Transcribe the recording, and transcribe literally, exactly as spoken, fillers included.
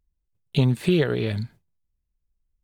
inferior